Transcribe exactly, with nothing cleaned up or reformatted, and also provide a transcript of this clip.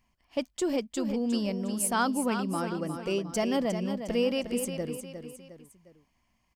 ಹೆಚ್ಚು ಹೆಚ್ಚು ಭೂಮಿಯನ್ನು ಸಾಗುವಳಿ ಮಾಡುವಂತೆ ಜನರನ್ನು ಪ್ರೇರೇಪಿಸಿದರು.